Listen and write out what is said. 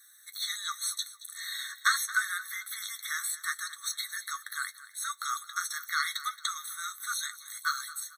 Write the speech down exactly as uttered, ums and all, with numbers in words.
Guide und dafür versenden eins.